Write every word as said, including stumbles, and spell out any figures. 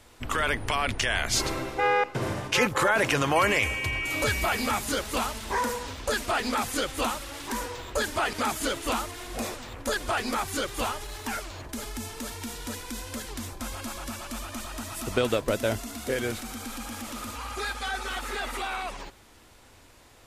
Craddock Podcast. Kid Craddock in the morning. Quit biting my flip-flop. Quit biting my flip-flop. Quit biting my flip-flop. Quit biting my flip-flop. It's the build-up right there. It is.